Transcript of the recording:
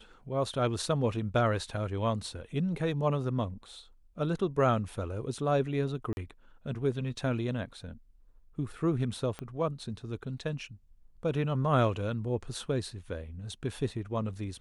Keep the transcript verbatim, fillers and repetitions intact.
whilst I was somewhat embarrassed how to answer, in came one of the monks, a little brown fellow as lively as a Greek, and with an Italian accent, who threw himself at once into the contention, but in a milder and more persuasive vein, as befitted one of these